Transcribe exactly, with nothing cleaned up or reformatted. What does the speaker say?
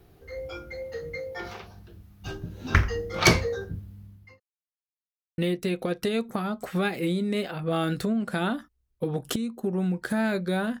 Neetekwatekwa kuba eine abantu nka obukaikuru mukaaga